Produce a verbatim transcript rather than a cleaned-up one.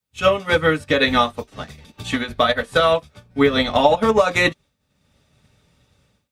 Joan Rivers getting off a plane. She was by herself, wheeling all her luggage